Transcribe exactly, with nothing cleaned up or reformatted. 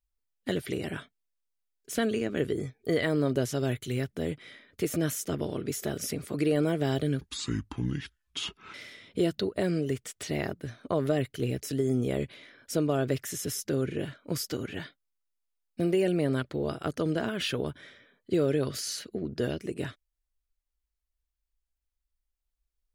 Eller flera. Sen lever vi i en av dessa verkligheter tills nästa val vi ställs inför grenar världen upp sig på nytt. I ett oändligt träd av verklighetslinjer som bara växer sig större och större. En del menar på att om det är så gör det oss odödliga.